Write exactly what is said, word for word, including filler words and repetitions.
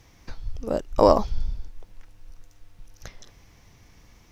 But, oh well.